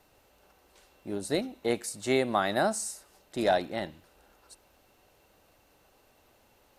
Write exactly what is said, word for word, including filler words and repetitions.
using xj minus tin.